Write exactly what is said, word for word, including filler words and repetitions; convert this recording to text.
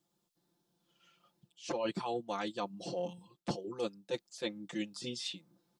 在購買任何討論的證券之前